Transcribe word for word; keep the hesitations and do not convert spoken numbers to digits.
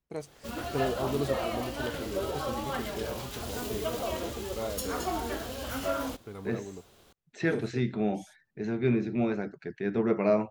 Tras, pero a uno le sorprende mucho la comida. Pues te digo que hay muchas personas que dicen que la temporada se enamora a uno. Es cierto, sí, como eso que uno dice como exacto, que tiene todo preparado.